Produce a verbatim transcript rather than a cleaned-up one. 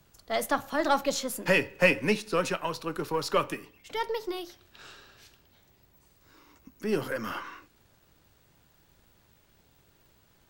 Da ist doch voll drauf geschissen. Hey, hey, nicht solche Ausdrücke vor Scotty. Stört mich nicht. Wie auch immer.